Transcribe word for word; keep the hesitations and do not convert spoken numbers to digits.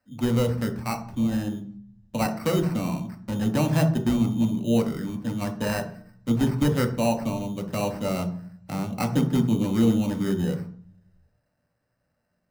give us their top ten Black Crow songs, and they don't have to be in any order or anything like that, but just give their thoughts on them, because uh, uh, I think people are going to really want to hear this.